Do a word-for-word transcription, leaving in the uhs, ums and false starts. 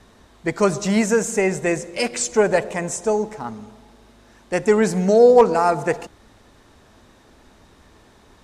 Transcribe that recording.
Because Jesus says there's extra that can still come. That there is more love that can